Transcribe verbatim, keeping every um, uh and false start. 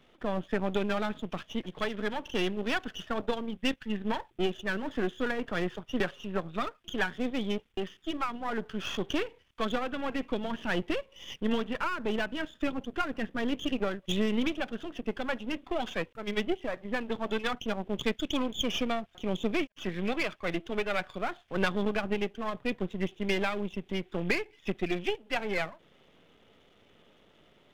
Quand ces randonneurs-là sont partis, ils croyaient vraiment qu'il allait mourir parce qu'il s'est endormi d'épuisement. Et finalement, c'est le soleil, quand il est sorti vers six heures vingt, qui l'a réveillé. Et ce qui m'a, moi, le plus choqué, quand j'aurais demandé comment ça a été, ils m'ont dit « Ah, ben il a bien souffert en tout cas avec un smiley qui rigole ». J'ai limite l'impression que c'était comme un dîner de con en fait. Comme il me dit, c'est la dizaine de randonneurs qu'il a rencontrés tout au long de ce chemin qui l'ont sauvé. Il s'est vu mourir quand il est tombé dans la crevasse. On a regardé les plans après pour essayer d'estimer là où il s'était tombé. C'était le vide derrière.